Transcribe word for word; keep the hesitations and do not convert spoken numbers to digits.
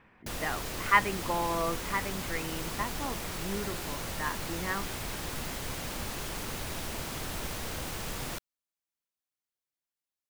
So having goals, having dreams, that's all beautiful stuff, you know?